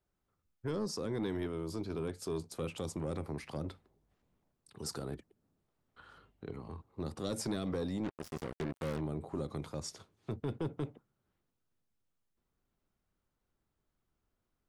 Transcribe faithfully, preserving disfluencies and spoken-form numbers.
Ja, ist angenehm hier. Wir sind hier direkt so zwei Straßen weiter vom Strand. Ist gar nicht. Ja, nach dreizehn Jahren Berlin ist es auf jeden Fall immer ein cooler Kontrast.